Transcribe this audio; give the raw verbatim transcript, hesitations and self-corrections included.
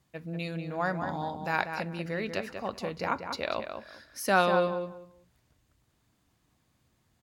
of new normal that can be very difficult to adapt to. So